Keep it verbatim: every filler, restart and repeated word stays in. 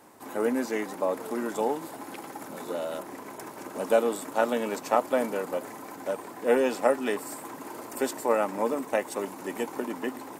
Karina's age, about two years old. Was, uh, my dad was paddling in his trap line there, but that area is hardly fished for um, northern pike, so they get pretty big.